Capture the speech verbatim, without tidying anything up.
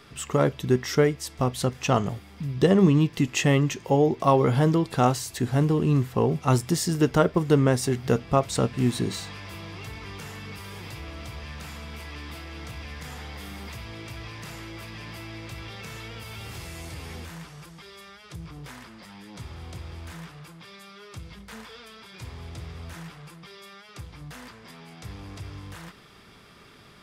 subscribe to the Trades PubSub channel. Then we need to change all our handle casts to handle info, as this is the type of the message that PubSub uses.